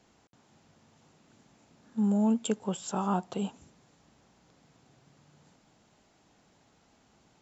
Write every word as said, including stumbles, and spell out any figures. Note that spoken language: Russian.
мультик усатый